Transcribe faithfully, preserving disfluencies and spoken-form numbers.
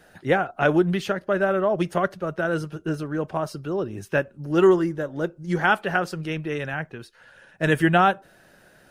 Yeah, I wouldn't be shocked by that at all. We talked about that as a, as a real possibility. Is that literally that let, you have to have some game day inactives. And if you're not